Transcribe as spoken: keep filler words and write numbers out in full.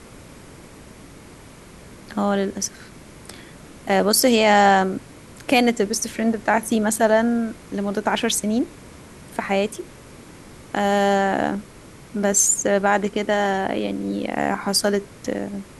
اه للاسف. آه، بص هي كانت البيست فريند بتاعتي مثلا لمدة عشر سنين في حياتي. آه، بس بعد كده يعني آه، حصلت